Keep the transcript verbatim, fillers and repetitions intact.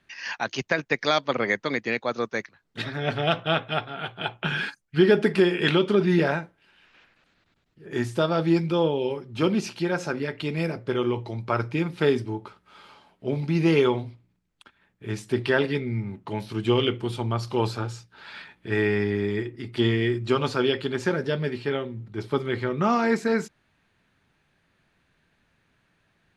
Aquí está el teclado para el reggaetón y tiene cuatro teclas. Fíjate que el otro día estaba viendo, yo ni siquiera sabía quién era, pero lo compartí en Facebook, un video, este, que alguien construyó, le puso más cosas, eh, y que yo no sabía quiénes eran. Ya me dijeron, después me dijeron, no, ese es